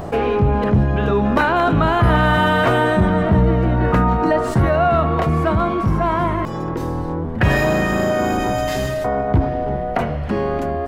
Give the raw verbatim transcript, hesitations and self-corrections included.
Blow my mind. Let's show some sign.